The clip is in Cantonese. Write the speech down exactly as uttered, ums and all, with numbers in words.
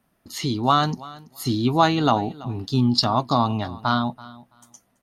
荃灣紫葳路唔見左個銀包